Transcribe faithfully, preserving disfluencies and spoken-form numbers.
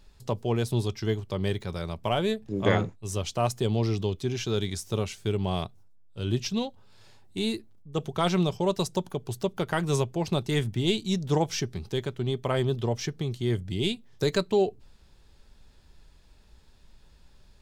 по-лесно за човек от Америка да я направи. Да. А, за щастие можеш да отидеш и да регистрираш фирма лично и да покажем на хората стъпка по стъпка как да започнат Еф Би Ей и дропшипинг, тъй като ние правим и дропшипинг и Еф Би Ей, тъй като